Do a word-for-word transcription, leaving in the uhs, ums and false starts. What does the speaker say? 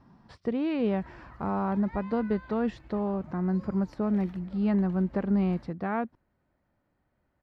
быстрее, а, наподобие той, что там информационная гигиена в интернете, да.